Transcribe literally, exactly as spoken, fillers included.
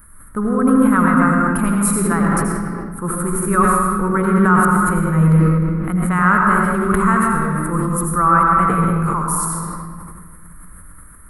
The warning, however, came too late, for Frithiof already loved the fair maiden, and vowed that he would have her for his bride at any cost.